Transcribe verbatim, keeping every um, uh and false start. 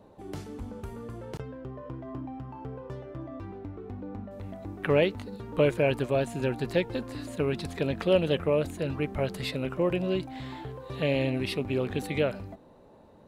Great, both our devices are detected, so we're just going to clone it across and repartition accordingly, and we shall be all good to go.